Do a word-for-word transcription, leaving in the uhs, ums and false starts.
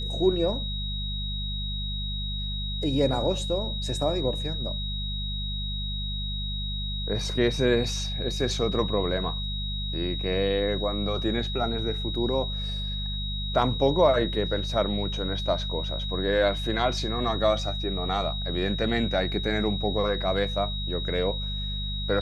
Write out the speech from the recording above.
junio y en agosto se estaba divorciando. Es que ese es, ese es otro problema. Y que cuando tienes planes de futuro, tampoco hay que pensar mucho en estas cosas, porque al final, si no, no acabas haciendo nada. Evidentemente hay que tener un poco de cabeza, yo creo,